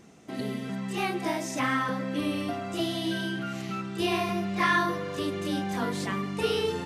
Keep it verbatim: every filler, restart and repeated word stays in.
一天的小雨滴，跌到弟弟头上，滴